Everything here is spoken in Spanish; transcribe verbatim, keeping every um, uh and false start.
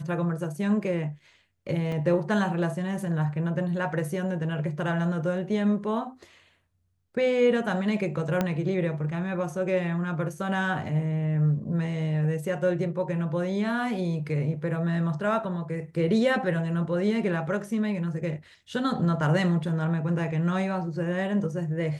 nuestra conversación que eh, te gustan las relaciones en las que no tenés la presión de tener que estar hablando todo el tiempo, pero también hay que encontrar un equilibrio, porque a mí me pasó que una persona eh, me decía todo el tiempo que no podía, y que, y- pero me demostraba como que quería, pero que no podía, y que la próxima, y que no sé qué. Yo no, no tardé mucho en darme cuenta de que no iba a suceder, entonces dejé